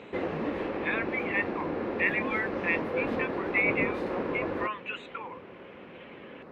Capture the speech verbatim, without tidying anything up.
Herbie Hancock delivered an interpretive impromptu score.